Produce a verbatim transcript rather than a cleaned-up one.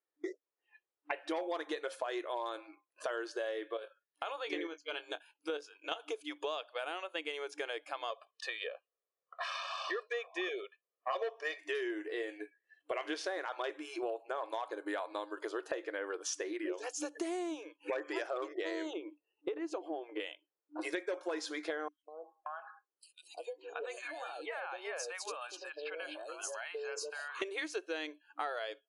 I don't want to get in a fight on Thursday, but I don't think dude, anyone's going to listen. Not give you buck, but I don't think anyone's going to come up to you. You're a big dude. I'm a big dude, and but I'm just saying I might be. Well, no, I'm not going to be outnumbered because we're taking over the stadium. That's the thing. Might be That's a home game. Thing. It is a home game. Do you think they'll play Sweet Caroline? I think, I think yeah, yeah, yeah, they will. It's, it's traditional for them, right? That's their... And here's the thing. All right,